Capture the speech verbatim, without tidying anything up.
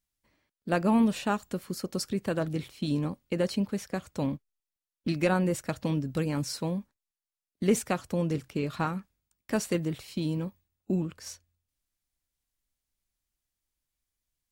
La Grande Charte fu sottoscritta dal Delfino e da cinque escartons, il Grande Escarton de Briançon, l'Escarton del Queyras, Casteldelfino, Oulx.